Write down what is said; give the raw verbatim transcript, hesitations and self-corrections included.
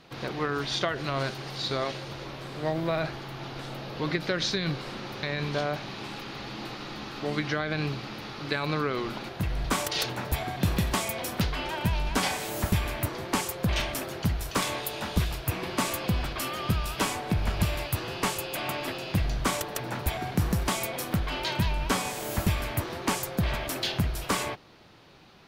that we're starting on it. So we'll uh, we'll get there soon, and uh, we'll be driving down the road.